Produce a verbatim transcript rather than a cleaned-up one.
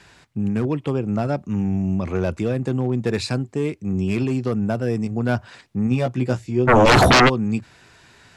No he vuelto a ver nada mm, relativamente nuevo interesante, ni he leído nada de ninguna ni aplicación, ni juego, ni